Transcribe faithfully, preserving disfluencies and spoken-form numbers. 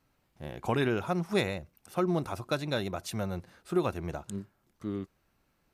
예, 거래를 한 후에 설문 다섯 가지인가 이게 마치면은 수료가 됩니다. 음, 그